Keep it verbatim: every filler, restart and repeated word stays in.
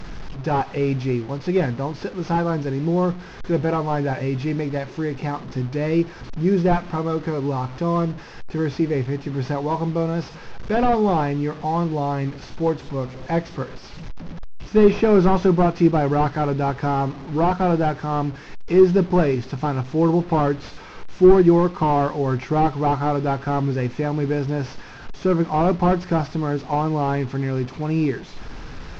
dot A G. Once again, don't sit on the sidelines anymore. Go to bet online dot A G. Make that free account today. Use that promo code LOCKEDON to receive a fifty percent welcome bonus. BetOnline, your online sportsbook experts. Today's show is also brought to you by rock auto dot com. rock auto dot com is the place to find affordable parts for your car or truck. rock auto dot com is a family business serving auto parts customers online for nearly twenty years.